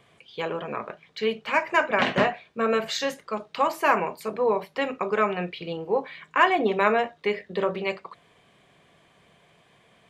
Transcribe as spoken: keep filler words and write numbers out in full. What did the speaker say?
hialuronowy. Czyli tak naprawdę mamy wszystko to samo, co było w tym ogromnym peelingu, ale nie mamy tych drobinek.